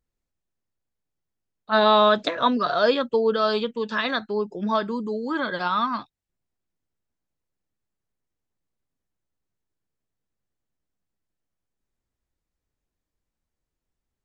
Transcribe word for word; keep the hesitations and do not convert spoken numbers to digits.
Ờ, chắc ông gợi ý cho tôi đi, chứ tôi thấy là tôi cũng hơi đuối đuối rồi đó.